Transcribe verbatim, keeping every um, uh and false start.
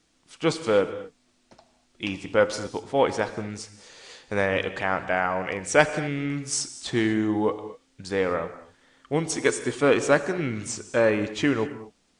just for easy purposes, put forty seconds, and then it'll count down in seconds to zero. Once it gets to thirty seconds, a tune will